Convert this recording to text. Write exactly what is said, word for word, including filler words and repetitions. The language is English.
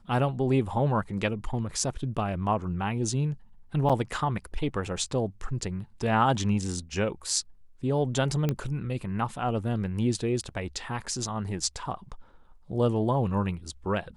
I don't believe Homer can get a poem accepted by a modern magazine, and while the comic papers are still printing Diogenes' jokes, the old gentleman couldn't make enough out of them in these days to pay taxes on his tub, let alone earning his bread.